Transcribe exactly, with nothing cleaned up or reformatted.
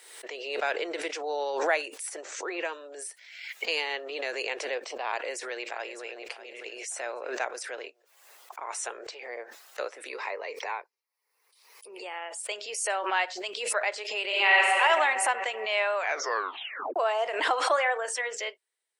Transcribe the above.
thinking about individual rights and freedoms. And, you know, the antidote to that is really valuing community. So that was really awesome to hear both of you highlight that. Yes, thank you so much. Thank you for educating us. I learned something new as I would, and hopefully our listeners did